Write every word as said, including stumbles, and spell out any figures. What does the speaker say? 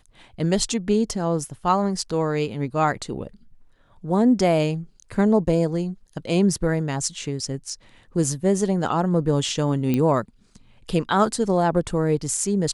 and Mister B tells the following story in regard to it. One day, Colonel Bailey of Amesbury, Massachusetts, who was visiting the automobile show in New York, came out to the laboratory to see Mister